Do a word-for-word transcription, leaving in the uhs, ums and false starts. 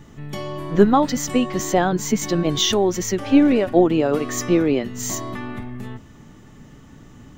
The multi-speaker sound system ensures a superior audio experience.